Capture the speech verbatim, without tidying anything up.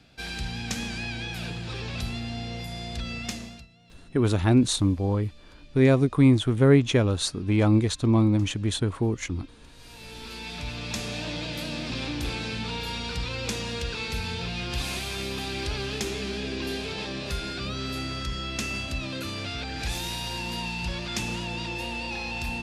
It was a handsome boy, but the other queens were very jealous that the youngest among them should be so fortunate.